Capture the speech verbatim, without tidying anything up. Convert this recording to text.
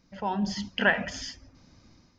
forms tracks.